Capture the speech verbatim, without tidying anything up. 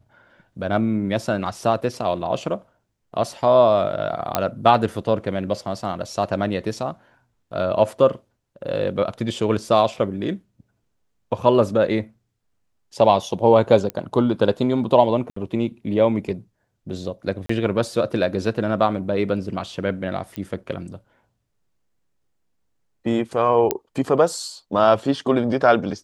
بنام مثلا على الساعة تسعة ولا عشرة، أصحى آه، على بعد الفطار كمان، بصحى مثلا على الساعة تمانية تسعة، آه، أفطر، آه، ببقى أبتدي الشغل الساعة عشرة بالليل، بخلص بقى إيه سبعة الصبح. هو هكذا كان كل ثلاثين يوم بتوع رمضان، كان روتيني اليومي كده بالظبط. لكن مفيش غير بس وقت الأجازات اللي أنا بعمل بقى إيه، بنزل مع الشباب بنلعب فيفا الكلام ده. فيفا فيفا بس ما فيش كول اوف ديوتي على البلاي